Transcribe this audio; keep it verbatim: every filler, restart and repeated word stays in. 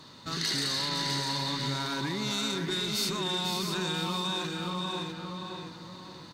یا غریب صادرا